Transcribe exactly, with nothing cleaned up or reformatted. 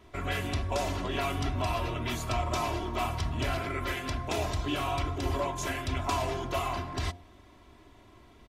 Järven pohjan malmista rauta, järven pohjaan uroksen hauta.